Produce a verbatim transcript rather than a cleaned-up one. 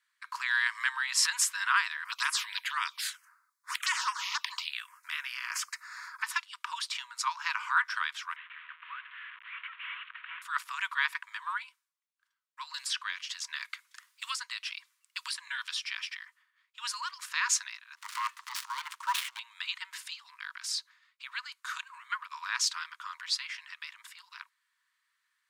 clear memories since then either, but that's from the drugs. What the hell happened to you? Manny asked. I thought you post-humans all had hard drives running in your blood. For a photographic memory? Roland scratched his neck. He wasn't itchy. It was a nervous gesture. He was a little fascinated at the thought that this line of questioning made him feel nervous. He really couldn't remember the last time a conversation had made him feel that way.